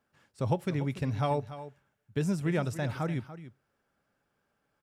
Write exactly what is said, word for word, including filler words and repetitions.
So hopefully, so hopefully we can we help, help business really understand how do you